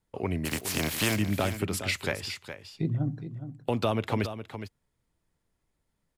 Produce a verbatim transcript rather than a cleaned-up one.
Unimedizin. Vielen lieben Dank für das Gespräch. Vielen Dank. Und damit komme ich, damit komme ich